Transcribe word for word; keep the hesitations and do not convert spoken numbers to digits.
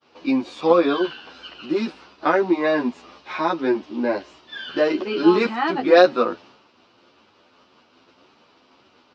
in soil, these army ants haven't nests. They, they live together.